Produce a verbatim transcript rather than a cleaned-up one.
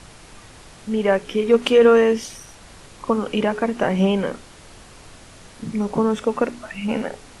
Mira que yo quiero es cono- ir a Cartagena. No conozco Cartagena.